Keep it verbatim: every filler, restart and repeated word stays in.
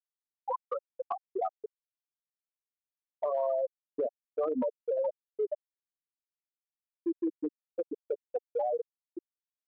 Uh, yeah, very much so. This is the- this is the- the-